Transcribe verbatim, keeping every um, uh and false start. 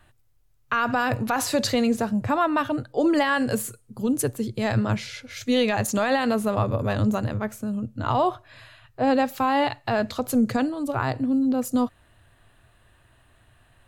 Aber was für Trainingssachen kann man machen? Umlernen ist grundsätzlich eher immer sch- schwieriger als Neulernen. Das ist aber bei unseren erwachsenen Hunden auch äh, der Fall. Äh, trotzdem können unsere alten Hunde das noch.